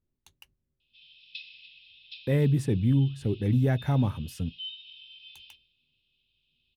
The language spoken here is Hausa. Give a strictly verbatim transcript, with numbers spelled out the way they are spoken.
Ɗaya bisa biyu sau ɗari ya kama hamsin.